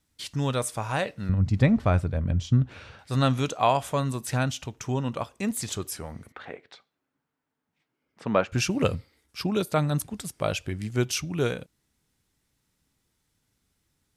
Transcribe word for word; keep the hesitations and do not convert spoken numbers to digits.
nicht nur das Verhalten und die Denkweise der Menschen, sondern wird auch von sozialen Strukturen und auch Institutionen geprägt. Zum Beispiel Schule. Schule ist da ein ganz gutes Beispiel. Wie wird Schule